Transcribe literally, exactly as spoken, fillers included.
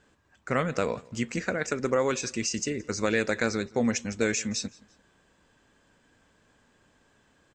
Кроме того, гибкий характер добровольческих сетей позволяет оказывать помощь нуждающемуся населению.